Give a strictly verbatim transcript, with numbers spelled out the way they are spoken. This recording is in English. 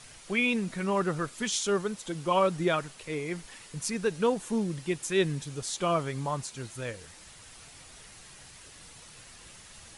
Queen can order her fish servants to guard the outer cave and see that no food gets in to the starving monsters there.